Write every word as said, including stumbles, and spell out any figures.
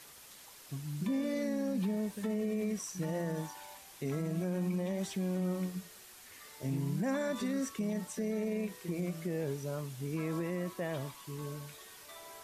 A million faces in the next room, and I just can't take it 'cause I'm here without you.